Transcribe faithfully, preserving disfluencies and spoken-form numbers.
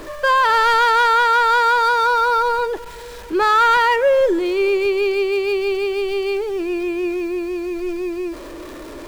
found my relief.